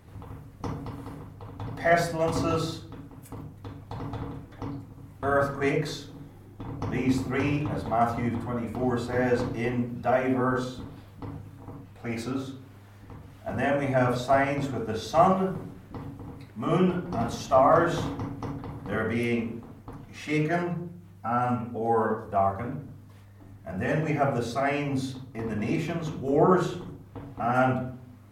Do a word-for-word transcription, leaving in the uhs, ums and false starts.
pestilences, earthquakes. These three, as Matthew twenty-four says, in diverse places. And then we have signs with the sun, moon, and stars. They're being shaken and or darkened. And then we have the signs in the nations, wars and